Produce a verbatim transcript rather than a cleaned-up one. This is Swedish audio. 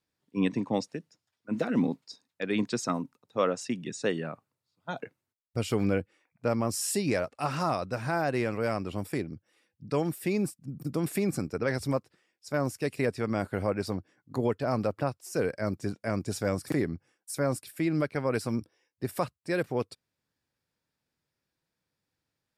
Ingenting konstigt. Men däremot är det intressant att höra Sigge säga så här. Personer där man ser att aha, det här är en Roy Andersson-film. De finns, de finns inte. Det verkar som att svenska kreativa människor har det som går till andra platser än till, än till svensk film. Svensk film kan vara det som det fattigare på ett